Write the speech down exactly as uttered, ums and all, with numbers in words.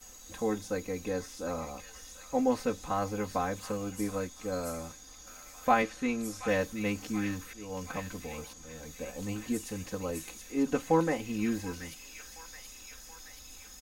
towards like I guess uh, almost a positive vibe. So it would be like uh, five things that make you feel uncomfortable or something like that. And he gets into like it, the format he uses is